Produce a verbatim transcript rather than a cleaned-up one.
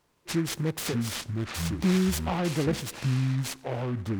Juice mixins. These are delicious. These are delicious.